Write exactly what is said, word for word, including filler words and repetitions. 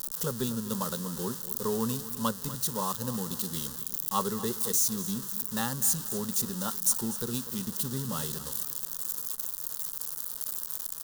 ക്ലബിൽ നിന്ന് മടങ്ങുമ്പോൾ റോണി മദ്യപിച്ച് വാഹനമോടിക്കുകയും അവരുടെ എസ് യു വി നാൻസി ഓടിച്ചിരുന്ന സ്കൂട്ടറിൽ ഇടിക്കുകയുമായിരുന്നു.